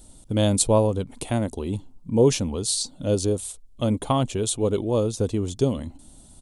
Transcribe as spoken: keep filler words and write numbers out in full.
The man swallowed it mechanically, motionless, as if unconscious what it was that he was doing.